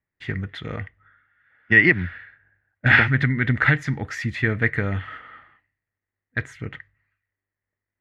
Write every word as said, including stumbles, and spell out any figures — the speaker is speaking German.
hier mit äh, ja eben äh, mit dem mit dem Calciumoxid hier weggeätzt wird.